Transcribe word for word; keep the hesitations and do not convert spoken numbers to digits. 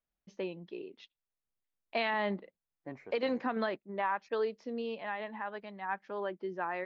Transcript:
stay engaged. And it Interesting. didn't come like naturally to me, and I didn't have like a natural like desire